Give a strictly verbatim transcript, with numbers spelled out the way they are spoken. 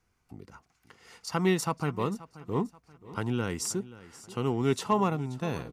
삼일사팔 번 어? 바닐라 아이스? 저는 오늘 처음 알았는데